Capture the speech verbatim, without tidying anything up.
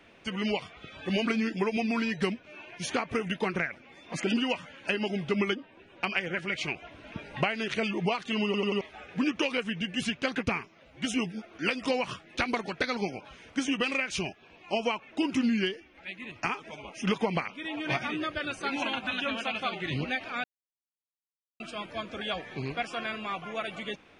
te li mu wax te moom la ñuy moom moom la ñuy gëm jusqu'à preuve du contraire parce que li muy wax ay magum jëmm lañ am ay réflexion bàyyi nañ xel bu baax ci lu mu bu ñu toogee fii di d'ici quelque temps gis ñu lañ ko wax càmbar ko tegal ko ko gis ñu benn réaction on va continuer ah sur le combat. am na benn sanction bu jëm sa kaw mu nekk en sanction contre yow personnellement bu war a jóge